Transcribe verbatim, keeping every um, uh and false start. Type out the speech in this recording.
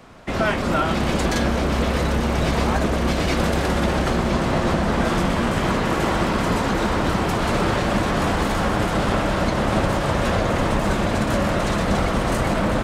Thanks, Dan.